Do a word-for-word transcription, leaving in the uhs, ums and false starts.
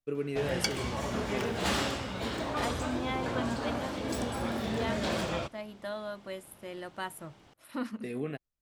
Súper buena idea eso, no, no pierden nada. Ah, genial, cuando tengas ya y todo, pues te lo paso. De una.